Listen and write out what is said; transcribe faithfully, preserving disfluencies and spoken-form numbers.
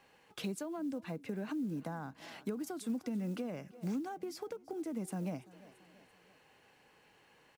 개정안도 발표를 합니다. 여기서 주목되는 게 문화비 소득공제 대상에